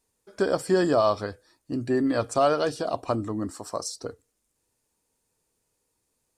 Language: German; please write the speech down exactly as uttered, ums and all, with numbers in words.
Er vier Jahre, in denen er zahlreiche Abhandlungen verfasste.